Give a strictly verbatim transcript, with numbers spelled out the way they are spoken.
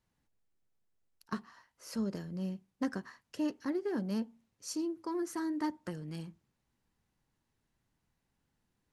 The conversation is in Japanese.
あ、そうだよね。なんか、け、あれだよね。新婚さんだったよね。